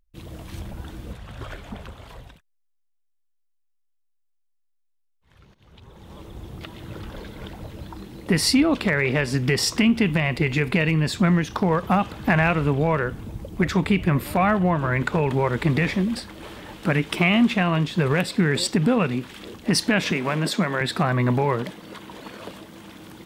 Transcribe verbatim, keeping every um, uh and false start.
The seal carry has the distinct advantage of getting the swimmer's core up and out of the water, which will keep him far warmer in cold water conditions. But it can challenge the rescuer's stability, especially when the swimmer is climbing aboard.